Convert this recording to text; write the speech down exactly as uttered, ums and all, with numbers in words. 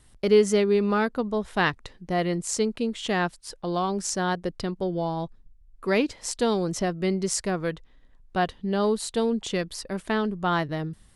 It is a remarkable fact that in sinking shafts alongside the temple wall, great stones have been discovered, but no stone chips are found by them.